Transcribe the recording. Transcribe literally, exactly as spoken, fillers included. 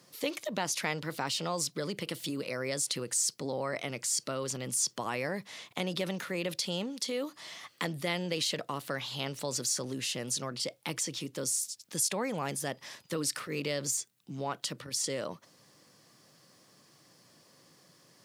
think the best trend professionals really pick a few areas to explore and expose and inspire any given creative team to, and then they should offer handfuls of solutions in order to execute those the storylines that those creatives want to pursue.